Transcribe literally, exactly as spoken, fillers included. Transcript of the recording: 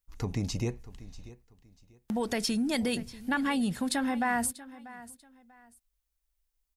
Thông tin chi tiết. Bộ Tài chính nhận định năm hai nghìn không trăm hai mươi ba